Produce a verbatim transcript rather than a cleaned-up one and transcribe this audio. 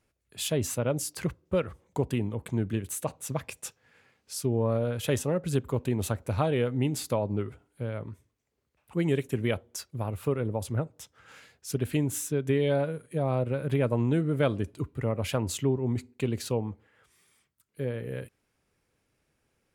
kejsarens trupper gått in och nu blivit statsvakt. Så kejsaren har i princip gått in och sagt det här är min stad nu. Eh, och ingen riktigt vet varför eller vad som hänt. Så det finns, det är redan nu väldigt upprörda känslor och mycket liksom eh,